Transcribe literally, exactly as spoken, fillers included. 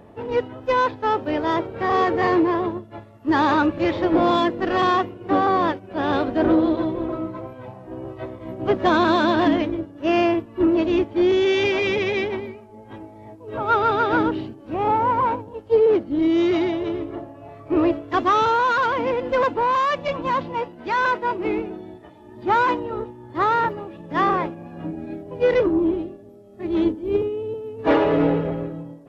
Не все, что было сказано, нам пришлось расстаться вдруг. Вдаль песня летит, наш день впереди. Мы с тобой любовью нежно связаны, я не устану ждать, верни, приди.